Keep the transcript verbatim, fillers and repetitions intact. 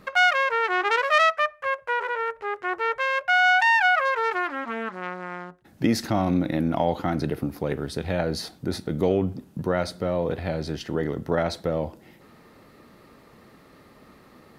These come in all kinds of different flavors. It has, this is the gold brass bell, it has just a regular brass bell.